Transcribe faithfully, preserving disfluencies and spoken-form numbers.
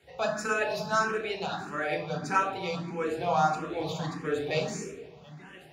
But uh, it's not going to be enough, right? The top of the eighth boys, no odds. We're going straight to first base.